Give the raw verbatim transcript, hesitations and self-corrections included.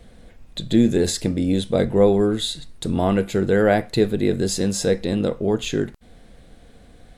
To do this can be used by growers to monitor their activity of this insect in the orchard.